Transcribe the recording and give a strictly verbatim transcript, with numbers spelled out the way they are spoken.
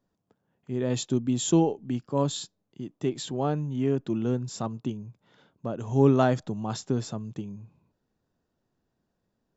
it has to be so because it takes one year to learn something but whole life to master something